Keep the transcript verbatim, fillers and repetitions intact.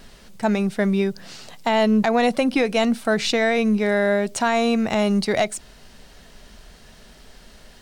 coming from you. And I want to thank you again for sharing your time and your expertise.